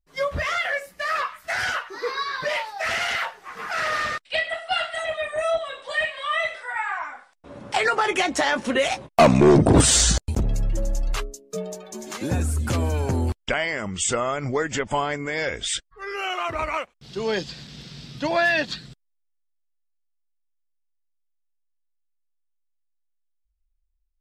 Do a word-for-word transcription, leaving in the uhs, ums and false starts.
You better stop! Stop! Oh. Bitch, stop! Stop! Get the fuck out of my room and play Minecraft! Ain't nobody got time for that. Amogus. Let's go. Damn, son, where'd you find this? Do it! Do it!